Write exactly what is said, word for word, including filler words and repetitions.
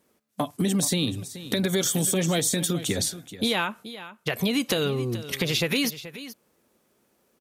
Oh, mesmo assim, mesmo assim, tem de haver soluções mais decentes do que essa. Yeah. Já tinha dito. Esqueces disso?